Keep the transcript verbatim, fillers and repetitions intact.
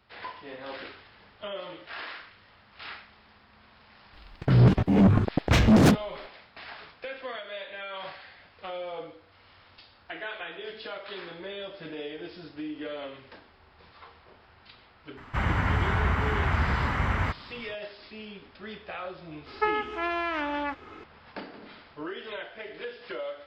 Can't help it. Um, so, that's where I'm at now. Um, I got my new chuck in the mail today. This is the, um, the, the C S C three thousand C. The reason I picked this truck